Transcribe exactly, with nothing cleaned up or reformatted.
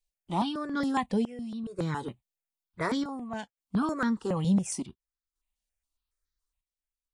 ライオンの岩という意味である。ライオンはノーマン家を意味する。